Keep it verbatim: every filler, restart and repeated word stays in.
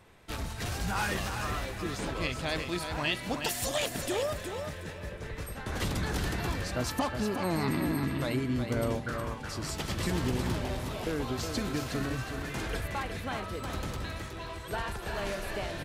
Nice. Okay, can I please plant? What the flip, dude? This guy's fucking mm, eighty, bro. This is too good. They're just too good to me. Spike planted. Last player standing.